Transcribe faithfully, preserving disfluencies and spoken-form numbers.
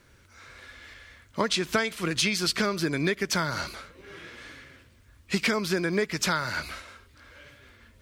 Aren't you thankful that Jesus comes in the nick of time? He comes in the nick of time.